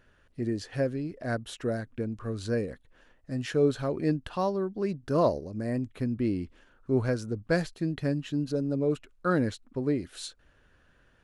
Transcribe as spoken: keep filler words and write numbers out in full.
It is heavy, abstract, and prosaic, and shows how intolerably dull a man can be who has the best intentions and the most earnest beliefs.